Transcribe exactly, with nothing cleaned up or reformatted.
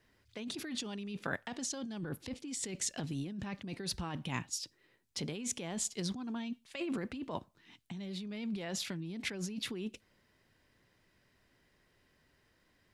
Thank you for joining me for episode number fifty-six of the Impact Makers podcast. Today's guest is one of my favorite people. And as you may have guessed from the intros each week,